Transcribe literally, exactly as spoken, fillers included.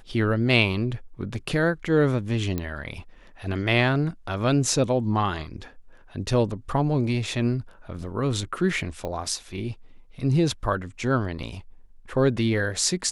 he remained with the character of a visionary and a man of unsettled mind until the promulgation of the Rosicrucian philosophy in his part of Germany toward the year sixteen